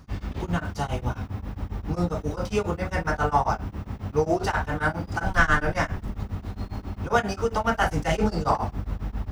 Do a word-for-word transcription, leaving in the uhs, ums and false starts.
กูหนักใจว่ะมึงกับกูก็เที่ยวกันด้วยกันมาตลอดรู้จักกันมาตั้งนานแล้วเนี่ยแล้ววันนี้กูต้องมาตัดสินใจให้มึงหรอ